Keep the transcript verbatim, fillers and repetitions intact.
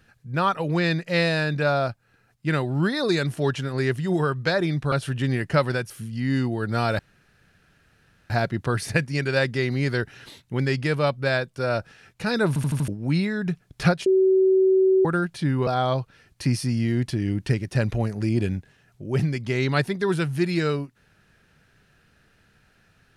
not a win. And, uh, you know, really, unfortunately, if you were betting for West Virginia to cover, that's you were not a happy person at the end of that game either. When they give up that uh, kind of weird touch order to allow T C U to take a ten-point lead and win the game. I think there was a video